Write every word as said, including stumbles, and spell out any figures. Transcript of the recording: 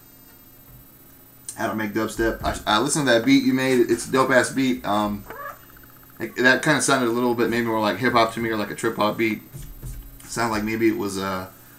How to make dubstep. I, I listened to that beat you made. It's a dope ass beat. Um, it, that kind of sounded a little bit maybe more like hip hop to me, or like a trip hop beat. Sounded like maybe it was uh,